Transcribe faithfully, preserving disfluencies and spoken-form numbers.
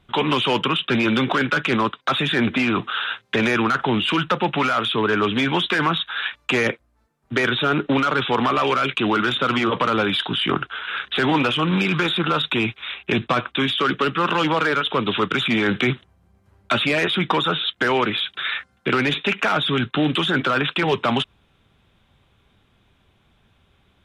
con nosotros, teniendo en cuenta que no hace sentido tener una consulta popular sobre los mismos temas que versan una reforma laboral que vuelve a estar viva para la discusión. Segunda, son mil veces las que el pacto histórico, por ejemplo, Roy Barreras cuando fue presidente hacía eso y cosas peores, pero en este caso el punto central es que votamos